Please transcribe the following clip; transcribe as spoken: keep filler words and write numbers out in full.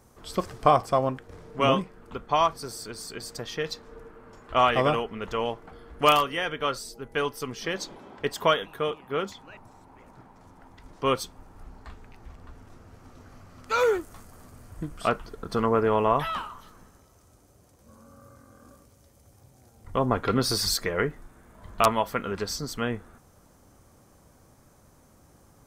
Stuff the parts. I want. Well, money. The parts is is, is to shit. Oh, you gotta open the door. Well, yeah, because they build some shit. It's quite a cut good, but I, I don't know where they all are. Oh my goodness, this is scary. I'm off into the distance, me.